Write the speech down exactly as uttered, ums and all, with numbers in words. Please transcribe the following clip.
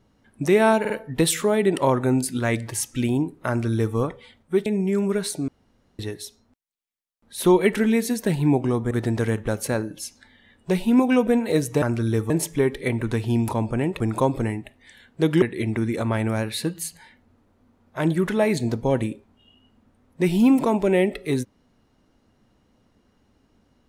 They are destroyed in organs like the spleen and the liver, which in numerous messages. So it releases the hemoglobin within the red blood cells. The hemoglobin is then and the liver and split into the heme component, win component, the glucose into the amino acids and utilized in the body. The heme component is